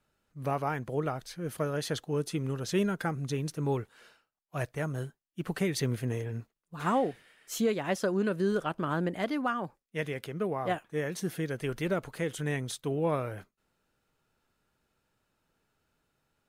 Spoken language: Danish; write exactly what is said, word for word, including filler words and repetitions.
var vejen brolagt. Fredericia scorede ti minutter senere kampens eneste mål, og er dermed i pokalsemifinalen. Wow, siger jeg så uden at vide ret meget, men er det wow? Ja, det er kæmpe wow. Ja. Det er altid fedt, og det er jo det, der er pokalturneringens store